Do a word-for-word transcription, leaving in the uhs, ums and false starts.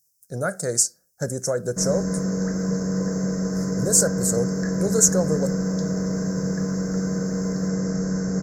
In that case, have you tried the choke? In this episode, you'll discover what